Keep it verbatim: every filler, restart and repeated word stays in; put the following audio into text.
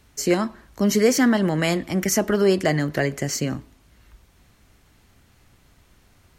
coincideix amb el moment en què s'ha produït la neutralització.